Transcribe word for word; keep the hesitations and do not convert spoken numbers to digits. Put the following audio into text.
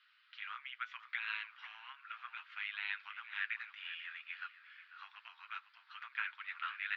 คิดว่ามีประสบการณ์พร้อมแล้วก็แบบไฟแรงพร้อมทำงานได้ทันทีอะไรเงี้ยครับเขาก็บอกว่าแบบเขาต้องการคนอย่างเราเนี่ยแหละ